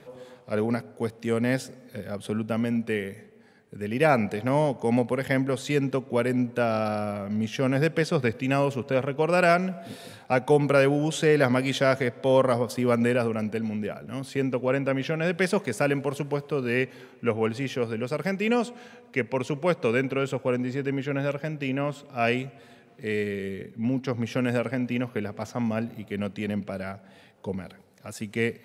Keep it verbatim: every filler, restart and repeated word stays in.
algunas cuestiones eh, absolutamente delirantes, ¿no? Como por ejemplo ciento cuarenta millones de pesos destinados, ustedes recordarán, a compra de bubucelas, maquillajes, porras y banderas durante el Mundial, ¿no? ciento cuarenta millones de pesos que salen, por supuesto, de los bolsillos de los argentinos, que por supuesto dentro de esos cuarenta y siete millones de argentinos hay eh, muchos millones de argentinos que la pasan mal y que no tienen para comer. Así que